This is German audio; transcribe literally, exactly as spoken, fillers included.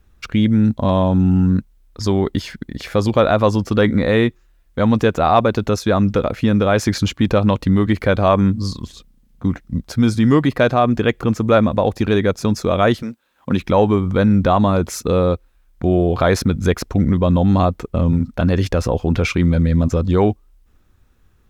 geschrieben. Ähm, so, ich, ich versuche halt einfach so zu denken, ey, wir haben uns jetzt erarbeitet, dass wir am vierunddreißigsten Spieltag noch die Möglichkeit haben, gut, zumindest die Möglichkeit haben, direkt drin zu bleiben, aber auch die Relegation zu erreichen. Und ich glaube, wenn damals, äh, wo Reis mit sechs Punkten übernommen hat, ähm, dann hätte ich das auch unterschrieben, wenn mir jemand sagt, yo,